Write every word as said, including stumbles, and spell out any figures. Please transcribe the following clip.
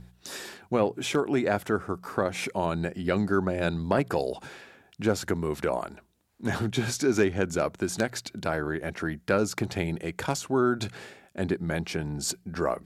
Well, shortly after her crush on younger man Michael, Jessica moved on. Now, just as a heads up, this next diary entry does contain a cuss word, and it mentions drugs.